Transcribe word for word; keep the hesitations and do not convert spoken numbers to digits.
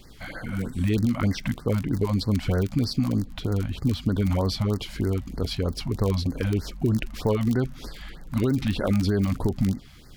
leben ein Stück weit über unseren Verhältnissen und äh, ich muss mir den Haushalt für das Jahr zweitausendelf und folgende gründlich ansehen und gucken,